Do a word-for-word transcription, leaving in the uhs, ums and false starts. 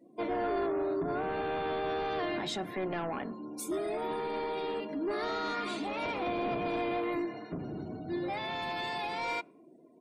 I shall fear no one. Take my hand.